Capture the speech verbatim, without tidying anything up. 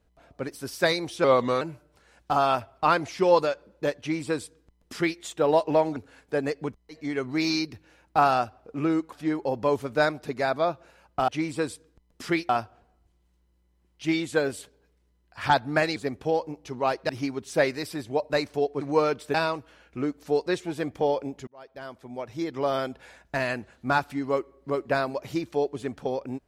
but it's the same sermon. Uh, I'm sure that, that Jesus preached a lot longer than it would take you to read uh, Luke, few or both of them together. Uh, Jesus preached. Uh, Jesus had many important to write down. He would say this is what they thought were words down. Luke thought this was important to write down from what he had learned, and Matthew wrote wrote down what he thought was important.